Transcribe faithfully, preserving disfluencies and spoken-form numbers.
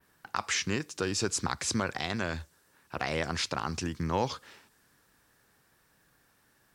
Abschnitt, da ist jetzt maximal eine Reihe an Strand liegen noch.